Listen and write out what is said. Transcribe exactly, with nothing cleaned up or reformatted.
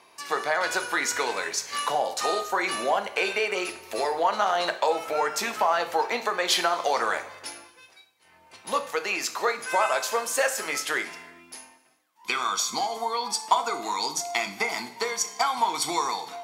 For parents of preschoolers, call toll-free one eight eight eight, four one nine, zero four two five for information on ordering. Look for these great products from Sesame Street. There are Small Worlds, Other Worlds, and then there's Elmo's World.